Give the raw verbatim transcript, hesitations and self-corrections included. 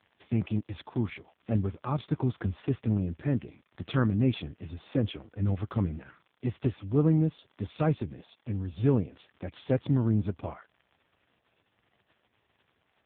Thinking is crucial, and with obstacles consistently impending, determination is essential in overcoming them. It's this willingness, decisiveness, and resilience that sets Marines apart.